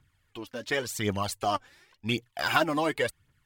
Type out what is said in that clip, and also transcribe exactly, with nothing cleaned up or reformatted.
sitä Chelsea vastaan, niin hän on oikeasti